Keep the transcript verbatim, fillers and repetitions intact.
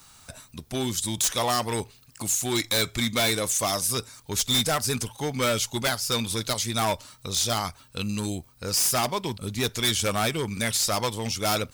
Depois do descalabro que foi a primeira fase, hostilidades entre clubes começam nos oitavos de final já no sábado, dia três de janeiro. Neste sábado vão jogar